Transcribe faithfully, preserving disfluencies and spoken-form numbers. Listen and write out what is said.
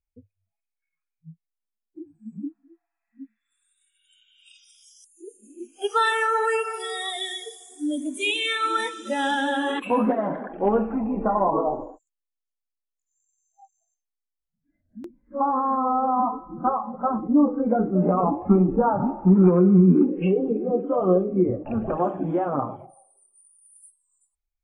OK， 我们自己找好了。啊，他他又是一个直销，很像骑轮椅，陪你又坐轮椅，是什么体验啊？